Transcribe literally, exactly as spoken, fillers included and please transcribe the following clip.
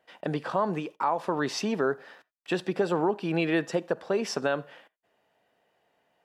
and become the alpha receiver just because a rookie needed to take the place of them